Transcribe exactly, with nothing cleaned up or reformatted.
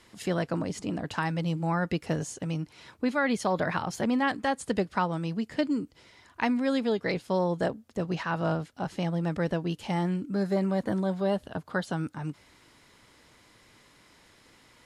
feel like I'm wasting their time anymore because, I mean, we've already sold our house. I mean, that that's the big problem. I mean, we couldn't, I'm really, really grateful that, that we have a, a family member that we can move in with and live with. Of course, I'm, I'm